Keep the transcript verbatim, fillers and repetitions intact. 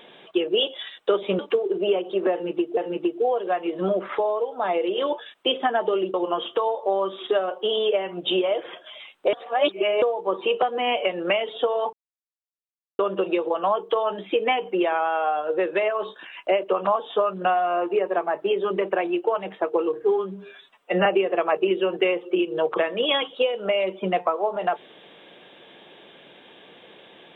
το του διακυβερνητικού οργανισμού Φόρουμ Αερίου της Ανατολής, γνωστό ως ι εμ τζι εφ, όπως είπαμε εν μέσω των γεγονότων, συνέπεια βεβαίως των όσων διαδραματίζονται, τραγικών εξακολουθούν να διαδραματίζονται στην Ουκρανία και με συνεπαγόμενα